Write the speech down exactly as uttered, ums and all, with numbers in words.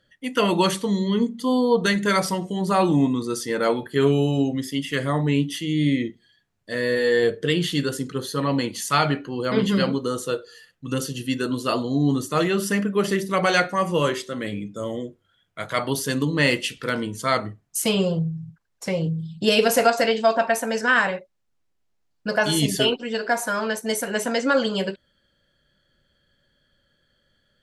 Então, eu gosto muito da interação com os alunos, assim, era algo que eu me sentia realmente é, preenchido, assim, profissionalmente, sabe? Por realmente ver a Uhum. mudança, mudança de vida nos alunos e tal. E eu sempre gostei de trabalhar com a voz também, então acabou sendo um match pra mim, sabe? Sim, sim. E aí você gostaria de voltar para essa mesma área? No caso, assim, Isso, dentro de educação, nessa, nessa nessa mesma linha do...